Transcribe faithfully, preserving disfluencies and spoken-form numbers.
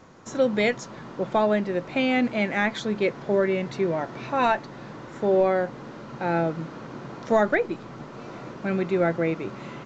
These little bits will fall into the pan and actually get poured into our pot for um, for our gravy when we do our gravy.